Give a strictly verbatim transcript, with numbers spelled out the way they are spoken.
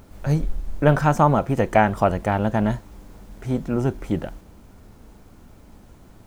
เฮ้ยเรื่องค่าซ่อมอ่ะพี่จัดการขอจัดการแล้วกันนะพี่รู้สึกผิดอ่ะ